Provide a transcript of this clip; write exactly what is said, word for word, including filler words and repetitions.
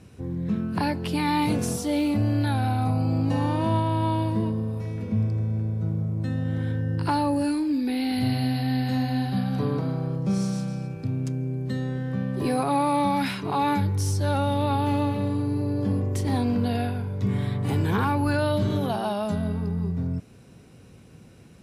I can't see no more. I will miss your heart so tender, and I will love